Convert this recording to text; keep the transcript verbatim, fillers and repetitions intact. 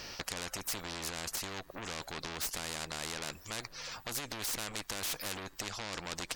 A keleti civilizációk uralkodó osztályánál jelent meg az időszámítás előtti harmadik